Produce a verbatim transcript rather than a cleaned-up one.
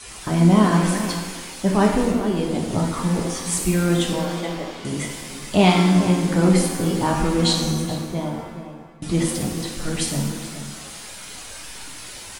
I am asked if I believe in occult spiritual entities and in ghostly apparitions of dead, distant persons.